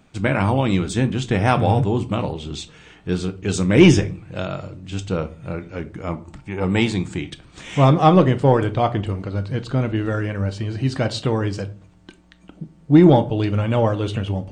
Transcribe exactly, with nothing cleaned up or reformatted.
Doesn't matter how long he was in, just to have mm-hmm. all those medals is is is amazing. Uh, just a, a, a, a amazing feat. Well, I'm, I'm looking forward to talking to him because it's going to be very interesting. He's got stories that we won't believe, and I know our listeners won't